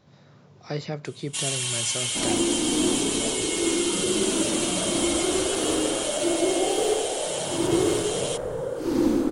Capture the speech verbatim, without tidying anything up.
I have to keep telling myself that.